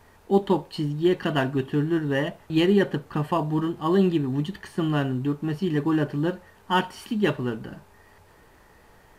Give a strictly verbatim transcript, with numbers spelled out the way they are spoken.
O top çizgiye kadar götürülür ve yere yatıp kafa, burun, alın gibi vücut kısımlarının dürtmesiyle gol atılır, artistlik yapılırdı.